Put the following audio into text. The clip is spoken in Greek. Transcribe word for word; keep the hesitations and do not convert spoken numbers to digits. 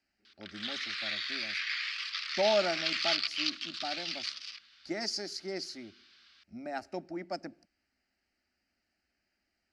ο δημόσιος χαρακτήρας, τώρα να υπάρξει η παρέμβαση και σε σχέση με αυτό που είπατε